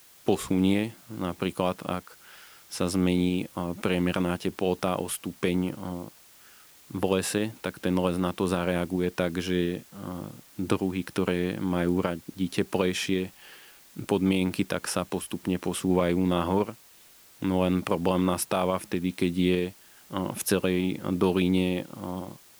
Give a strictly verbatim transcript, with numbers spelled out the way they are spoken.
posunie. Napríklad, ak sa zmení priemerná teplota o stupeň v lese, tak ten les na to zareaguje tak, že druhy, ktoré majú radi teplejšie podmienky, tak sa postupne posúvajú nahor. No len problém nastáva vtedy, keď je v celej doline